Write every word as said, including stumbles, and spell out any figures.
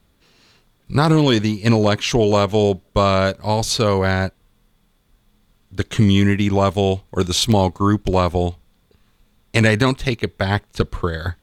not only the intellectual level, but also at the community level or the small group level. And I don't take it back to prayer.